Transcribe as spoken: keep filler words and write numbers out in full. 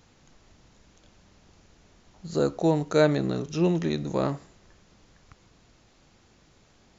закон каменных джунглей два